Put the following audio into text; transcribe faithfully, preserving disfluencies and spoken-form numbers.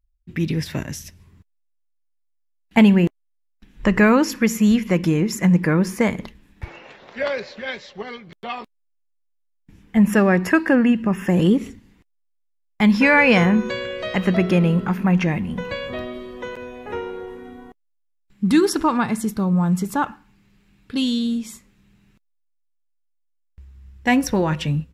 videos first. Anyway, the girls received their gifts and the girls said, "Yes, yes, well done." And so I took a leap of faith, and here I am at the beginning of my journey. Do support my Etsy store once it's up, please. Thanks for watching.